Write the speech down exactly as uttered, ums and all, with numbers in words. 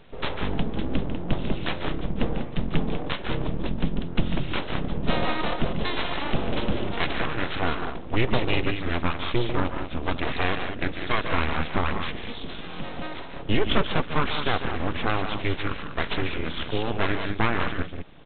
We believe that you have a humor to look ahead and set by your thoughts. You took the first step in your child's future by choosing a school that inspires them.